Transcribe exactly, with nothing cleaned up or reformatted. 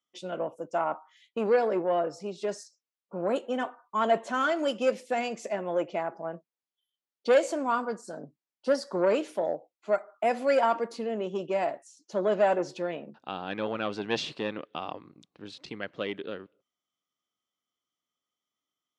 it off the top. He really was. He's just great. You know, on a time we give thanks, Emily Kaplan, Jason Robertson, just grateful for every opportunity he gets to live out his dream. Uh, I know when I was in Michigan, um, there was a team I played, uh,